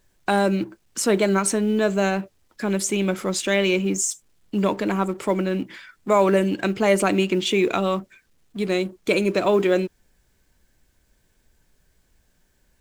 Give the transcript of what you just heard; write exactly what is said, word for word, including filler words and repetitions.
Um, so again, that's another kind of seamer for Australia who's not going to have a prominent role, and, and players like Megan Schutt are, you know, getting a bit older, and